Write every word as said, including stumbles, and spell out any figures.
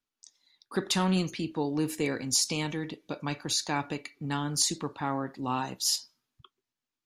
Kryptonian people live there in standard but microscopic, non-superpowered lives.